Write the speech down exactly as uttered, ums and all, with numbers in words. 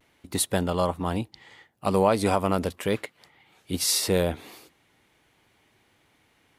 to spend a lot of money. Otherwise, you have another trick. It's uh,